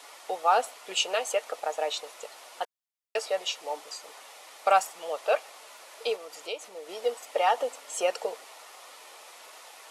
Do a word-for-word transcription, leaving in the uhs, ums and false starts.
у вас включена сетка прозрачности. Следующим образом. Просмотр. И вот здесь мы видим спрятать сетку